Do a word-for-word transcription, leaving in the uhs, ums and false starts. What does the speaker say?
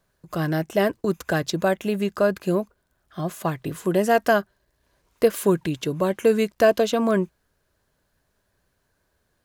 दुकानांतल्यान उदकाची बाटली विकत घेवंक हांव फाटीं फुडें जातां, ते फटीच्यो बाटल्यो विकतात अशें म्हण्टात.